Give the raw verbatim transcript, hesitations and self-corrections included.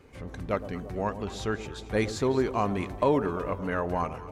from conducting warrantless searches based solely on the odor of marijuana.